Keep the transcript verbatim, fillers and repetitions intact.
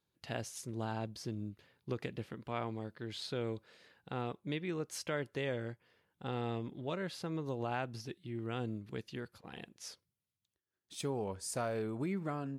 tests and labs and look at different biomarkers. So uh, maybe let's start there. Um, what are some of the labs that you run with your clients? Sure. So we run